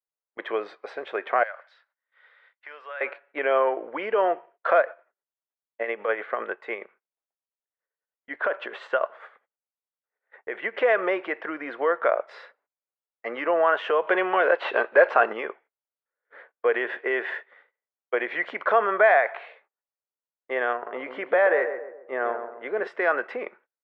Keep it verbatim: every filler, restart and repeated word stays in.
which was essentially tryouts. He was like, you know, we don't cut anybody from the team. You cut yourself. If you can't make it through these workouts and you don't want to show up anymore, that's that's on you. But if if but if you keep coming back, you know, and you keep at it, you know, you're gonna stay on the team.